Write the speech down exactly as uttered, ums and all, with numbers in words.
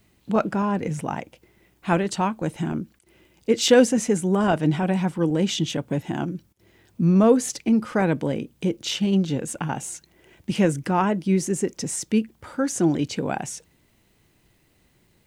what God is like, how to talk with him. It shows us his love and how to have relationship with him. Most incredibly, it changes us because God uses it to speak personally to us.